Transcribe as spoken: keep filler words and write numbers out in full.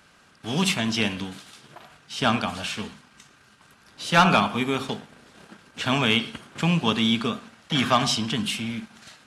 无权监督香港的事务。香港回归后，成为中国的一个地方行政区域。